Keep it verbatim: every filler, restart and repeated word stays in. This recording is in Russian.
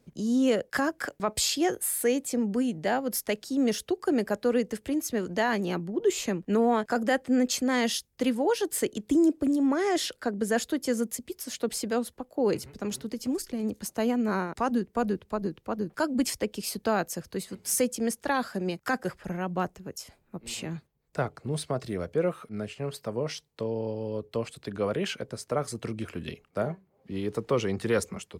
И как вообще с этим быть, да, вот с такими штуками, которые ты, в принципе, да, не о будущем, но когда ты начинаешь тревожиться, и ты не понимаешь, как бы за что тебе зацепиться, чтобы себя успокоить, потому что вот эти мысли, они постоянно падают, падают, падают, падают. Как быть в таких ситуациях? То есть вот с этими страхами, как их прорабатывать вообще? Так, ну смотри, во-первых, начнем с того, что то, что ты говоришь, это страх за других людей, да? И это тоже интересно, что